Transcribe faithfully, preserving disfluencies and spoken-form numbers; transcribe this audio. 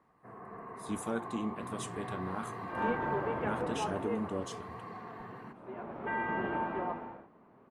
Sie folgte ihm etwas später nach und blieb nach der Scheidung in Deutschland.